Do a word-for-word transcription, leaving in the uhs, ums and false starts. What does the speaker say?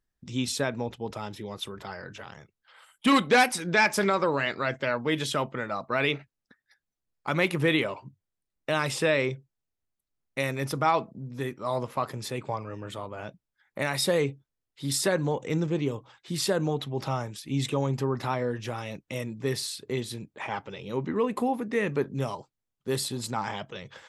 he said multiple times he wants to retire a Giant. Dude, that's that's another rant right there. We just open it up. Ready? I make a video, and I say, and it's about the, all the fucking Saquon rumors, all that. And I say, he said in the video, he said multiple times he's going to retire a Giant, and this isn't happening. It would be really cool if it did, but no, this is not happening.